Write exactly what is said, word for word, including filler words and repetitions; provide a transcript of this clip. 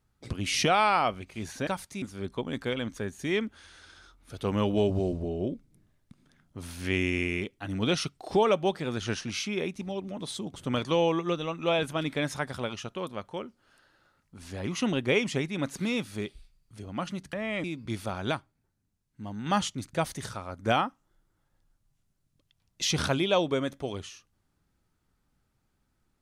פרישה וקריסי קפטיס וכל מיני כאלה מצייצים, ואתה אומר וואו וואו וואו, ואני מודה שכל הבוקר הזה של שלישי הייתי מאוד מאוד עסוק, זאת אומרת לא, לא, לא, לא היה זמן להיכנס אחר כך לרשתות והכל, והיו שם רגעים שהייתי עם עצמי ו, וממש נתקפתי בבעלה, ממש נתקפתי חרדה שחלילה הוא באמת פורש.